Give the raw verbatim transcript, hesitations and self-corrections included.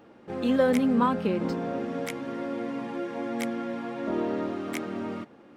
E-learning market.